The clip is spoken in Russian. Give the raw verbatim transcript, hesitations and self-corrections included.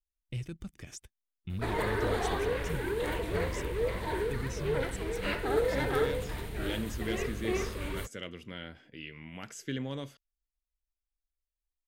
Этот подкаст мы рекомендуем слушать. Я Никс Угорский здесь, Настя Радужная и Макс Филимонов.